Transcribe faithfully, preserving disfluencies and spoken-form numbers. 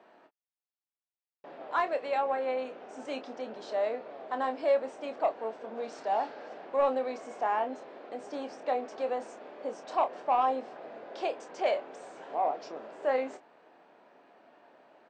I'm at the L Y A Suzuki Dinghy Show and I'm here with Steve Cockrell from Rooster. We're on the Rooster stand and Steve's going to give us his top five kit tips. Oh, excellent. So,